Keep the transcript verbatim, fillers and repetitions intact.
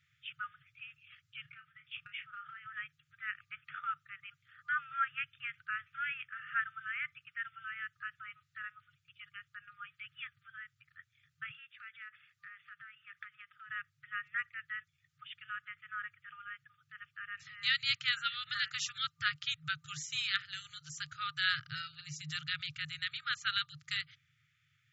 با واسطه جلگه‌های شوراهای ولایت بوده انتخاب کردیم. اما یکی از اعضای هر ولایت دیگه در ولایت اعضای محترم ولایتی جلگه است و نمایندگی از ولایت میکنن و هیچ وجه صدای اقلیت ها را بلند نکردن. مشکلات زنا را که در ولایت مختلف دارن، یعنی یکی از عوامل که شما تاکید به کرسی اهل اونو د سکها د ولسی جرګه میکردین، همین مسئله بود که